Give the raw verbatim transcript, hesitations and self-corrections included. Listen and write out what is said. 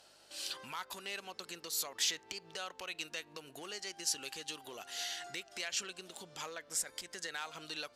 মাখনের মতো কিন্তু সফট। সে টিপ দেওয়ার পরে কিন্তু একদম গলে যাইতেছিল খেজুরগুলা, দেখতে আসলে কিন্তু খুব ভালো লাগতেছে। আর খেতে যায় না আলহামদুলিল্লাহ